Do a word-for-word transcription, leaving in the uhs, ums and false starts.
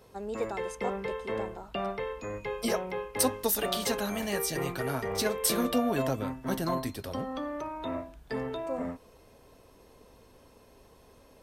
見てたんですかって聞いたんだ。いや、ちょっとそれ聞いちゃダメなやつじゃねえかな。違う、違うと思うよ多分。相手なんて言ってたの？